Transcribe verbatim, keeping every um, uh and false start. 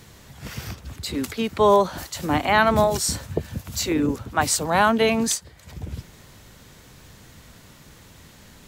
to people, to my animals, to my surroundings.